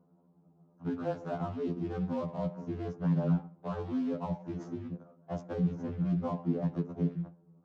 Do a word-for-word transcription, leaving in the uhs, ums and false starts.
Requesta envien por Oxidespera by way of this expedition will not be entertained.